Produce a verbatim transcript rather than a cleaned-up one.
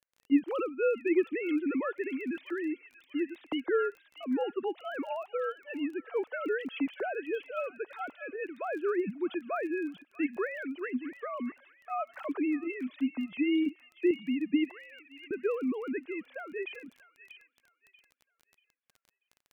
He's one of the biggest names in the marketing industry. He's a speaker, a multiple-time author, and he's the co-founder and chief strategist of the Content Advisory, which advises big brands ranging from uh, companies in C P G, big B two B brands, the Bill and Melinda Gates Foundation.